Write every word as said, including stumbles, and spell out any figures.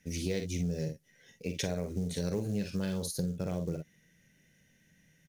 wiedźmy i czarownice również mają z tym problem.